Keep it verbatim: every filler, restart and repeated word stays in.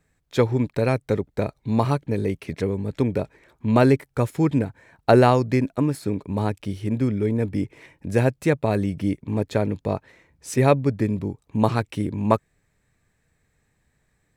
ꯆꯍꯨꯝ ꯇꯔꯥꯇꯔꯨꯛꯇ ꯃꯍꯥꯛꯅ ꯂꯩꯈꯤꯗ꯭ꯔꯕ ꯃꯇꯨꯡꯗ ꯃꯂꯤꯛ ꯀꯐꯨꯔꯅ ꯑꯂꯥꯎꯗꯗꯤꯟ ꯑꯃꯁꯨꯡ ꯃꯍꯥꯛꯀꯤ ꯍꯤꯟꯗꯨ ꯂꯣꯏꯅꯕꯤ ꯓꯥꯇ꯭ꯌꯄꯥꯂꯤꯒꯤ ꯃꯆꯥꯅꯨꯄꯥ ꯁꯤꯍꯥꯕꯨꯗꯗꯤꯟꯕꯨ ꯃꯍꯥꯛꯀꯤ ꯃꯛ